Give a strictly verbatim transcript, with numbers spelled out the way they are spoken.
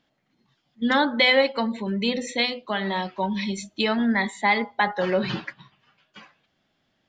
No debe confundirse con la congestión nasal patológica.